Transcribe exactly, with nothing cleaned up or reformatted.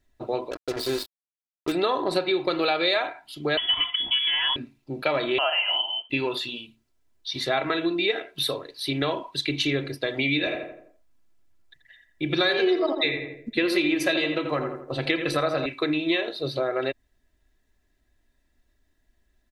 tampoco. Entonces, pues no, o sea, digo, cuando la vea, pues voy a un caballero. Digo, si, si se arma algún día, pues sobre. Si no, pues qué chido que está en mi vida. Y pues la neta digo que quiero seguir saliendo con, o sea, quiero empezar a salir con niñas, o sea, la neta.